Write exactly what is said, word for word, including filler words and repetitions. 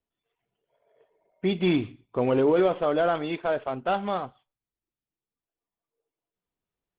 Piti, como le vuelvas a hablar a mi hija de fantasmas...